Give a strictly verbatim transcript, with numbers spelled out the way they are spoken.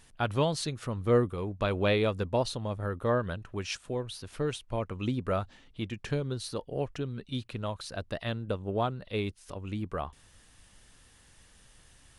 Advancing from Virgo by way of the bosom of her garment, which forms the first part of Libra, he determines the autumn equinox at the end of one eighth of Libra.